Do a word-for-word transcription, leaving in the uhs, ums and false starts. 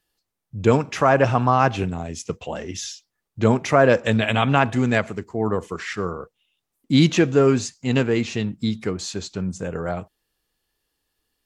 Don't try to homogenize the place. Don't try to, and, and I'm not doing that for the corridor for sure. Each of those innovation ecosystems that are out